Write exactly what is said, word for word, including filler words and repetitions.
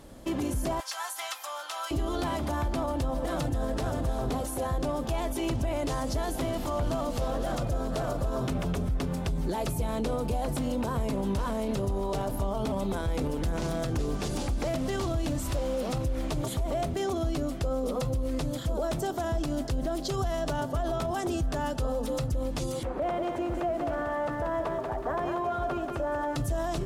Baby, say I just they follow you like I don't know, no, no, no, no. Like say I no get it brain, I just they follow, follow, go, go, go. Like say I no get it my own mind, oh, I follow my own hand, oh. Baby, will you stay? Baby, will you go? Whatever you do, don't you ever follow Anita, go. Anything take my time, but now you all the time, time.